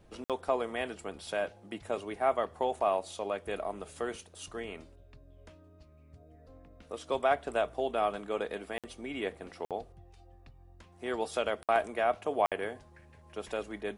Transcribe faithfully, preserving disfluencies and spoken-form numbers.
There's no color management set because we have our profile selected on the first screen. Let's go back to that pull down and go to Advanced Media Control. Here we'll set our Platen Gap to wider, just as we did